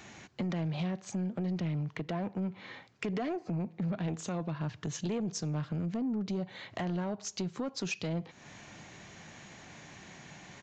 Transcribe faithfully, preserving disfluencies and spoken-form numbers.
in deinem Herzen und in deinen Gedanken Gedanken über ein zauberhaftes Leben zu machen. Und wenn du dir erlaubst, dir vorzustellen,